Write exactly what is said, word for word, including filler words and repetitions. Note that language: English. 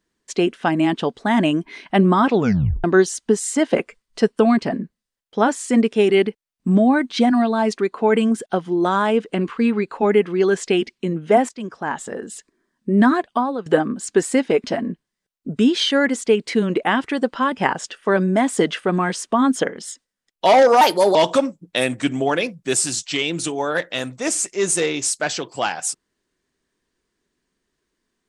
state financial planning and modeling numbers specific to Thornton, plus syndicated more generalized recordings of live and pre-recorded real estate investing classes, not all of them specific to. Be sure to stay tuned after the podcast for a message from our sponsors. All right, well, welcome and good morning. This is James Orr, and this is a special class.